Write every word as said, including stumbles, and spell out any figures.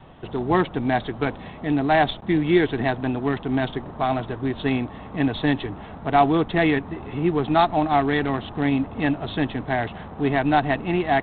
It's the worst domestic, but in the last few years it has been the worst domestic violence that we've seen in Ascension. But I will tell you, he was not on our radar screen in Ascension Parish. We have not had any act